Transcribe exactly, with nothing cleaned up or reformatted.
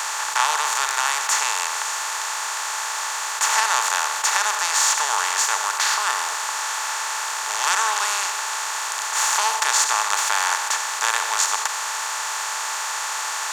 Out of the nineteen, ten of them, ten of these stories that were true, literally focused on the fact that it was the